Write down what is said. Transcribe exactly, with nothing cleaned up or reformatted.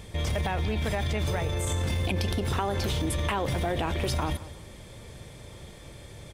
about reproductive rights and to keep politicians out of our doctor's office.